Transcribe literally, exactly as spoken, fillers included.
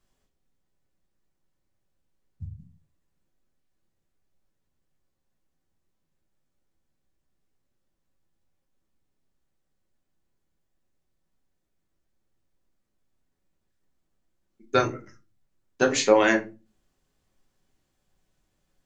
ده ده مش روقان.